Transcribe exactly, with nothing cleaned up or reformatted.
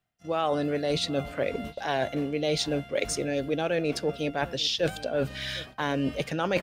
Well, in relation of uh, in relation of BRICS, you know, we're not only talking about the shift of um, economic